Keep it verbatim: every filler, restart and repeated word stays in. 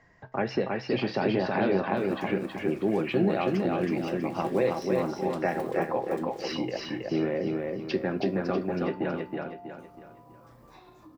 而且而且就是而且还有还有就是就是你如果真的要出门旅行的话，我也希望能够带着我的狗一起，因为因为这边公共交通也比较也比较也比较。